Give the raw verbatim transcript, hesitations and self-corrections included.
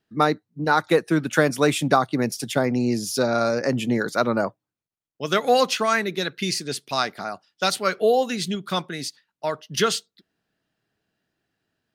might not get through the translation documents to Chinese uh, engineers. I don't know. Well, they're all trying to get a piece of this pie, Kyle. That's why all these new companies are just